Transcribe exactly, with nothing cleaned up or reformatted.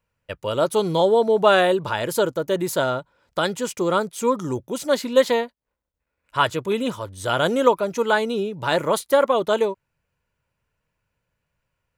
ऍपलाचो नवो मोबायल भायर सरता त्या दिसा तांच्या स्टोरांत चड लोकूच नाशिल्ले शे. हाचेपयलीं हज्जारांनी लोकांच्यो लायनी भायर रस्त्यार पावताल्यो.